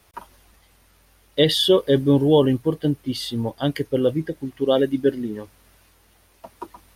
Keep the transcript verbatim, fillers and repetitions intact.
Esso ebbe un ruolo importantissimo anche per la vita culturale di Berlino.